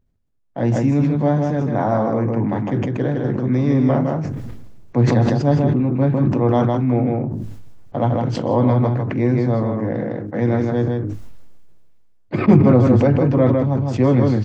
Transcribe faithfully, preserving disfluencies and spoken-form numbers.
Ahí sí no se puede hacer nada, bro, y por más que tú quieras estar con ella y demás, pues ya tú sabes que tú no puedes controlar como a las personas, lo que piensan, lo que ven hacer, pero sí puedes controlar tus acciones.